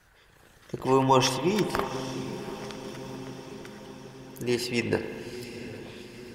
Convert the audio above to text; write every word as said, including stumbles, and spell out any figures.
Как вы можете видеть, здесь видно